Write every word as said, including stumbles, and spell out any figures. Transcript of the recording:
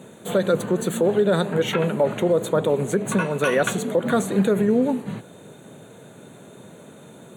Vielleicht als kurze Vorrede hatten wir schon im Oktober zweitausendsiebzehn unser erstes Podcast-Interview.